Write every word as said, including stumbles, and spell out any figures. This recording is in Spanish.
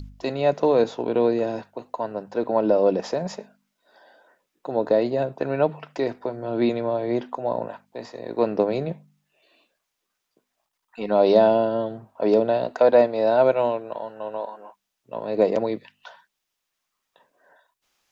tenía todo eso, pero ya después cuando entré como en la adolescencia, como que ahí ya terminó porque después me vine a vivir como a una especie de condominio y no había, había una cabra de mi edad, pero no, no, no, no, no me caía muy bien.